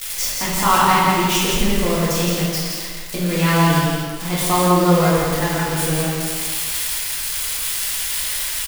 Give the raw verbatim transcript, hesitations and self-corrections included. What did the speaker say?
I thought I had reached the pinnacle of attainment. In reality, I had fallen lower than ever before.